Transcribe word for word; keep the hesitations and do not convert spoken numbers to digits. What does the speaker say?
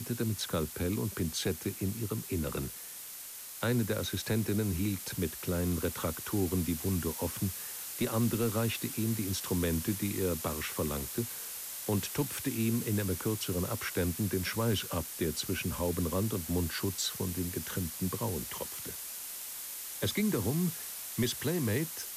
mit Skalpell und Pinzette in ihrem Inneren. Eine der Assistentinnen hielt mit kleinen Retraktoren die Wunde offen, die andere reichte ihm die Instrumente, die er barsch verlangte, und tupfte ihm in immer kürzeren Abständen den Schweiß ab, der zwischen Haubenrand und Mundschutz von den getrimmten Brauen tropfte. Es ging darum, Miss Playmate